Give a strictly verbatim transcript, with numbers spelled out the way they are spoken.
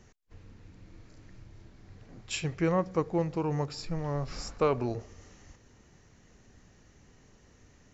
чемпионат по конкуру максима stable